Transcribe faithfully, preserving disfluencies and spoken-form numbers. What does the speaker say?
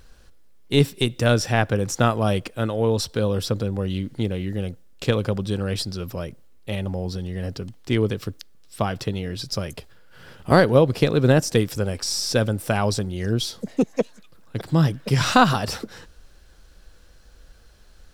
if it does happen, it's not like an oil spill or something where you, you know, you're going to kill a couple generations of like animals and you're going to have to deal with it for five, ten years. It's like, all right, well, we can't live in that state for the next seven thousand years. Like, my God.